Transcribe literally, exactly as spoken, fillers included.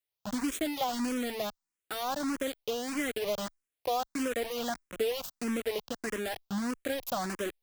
division ലൈനിൽ നിന്ന് ആറ് മുതൽ ഏഴ് അടി വരെ കോർട്ടിലുടനീളം ബേസ് എന്ന് വിളിക്കപ്പെടുന്ന ന്യൂട്രൽ സോണുകൾ